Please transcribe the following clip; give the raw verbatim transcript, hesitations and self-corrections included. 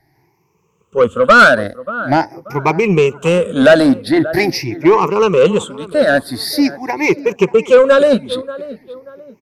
Puoi provare, ma probabilmente la legge, il principio, avrà la meglio su di te, anzi sicuramente, perché? Perché è una legge.